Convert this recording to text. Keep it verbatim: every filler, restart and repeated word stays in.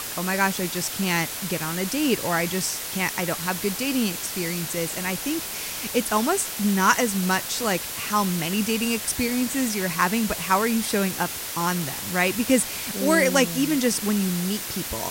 oh my gosh, I just can't get on a date, or I just can't, I don't have good dating experiences. And I think it's almost not as much like how many dating experiences you're having, but how are you showing up on them, right? Because, or like even just when you meet people,